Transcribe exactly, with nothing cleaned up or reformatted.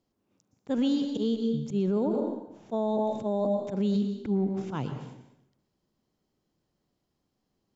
three eight zero, four four three two five.